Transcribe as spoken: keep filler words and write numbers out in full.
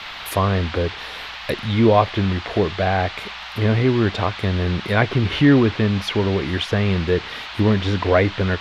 fine. But you often report back, you know, hey, we were talking, and, and I can hear within sort of what you're saying that you weren't just griping or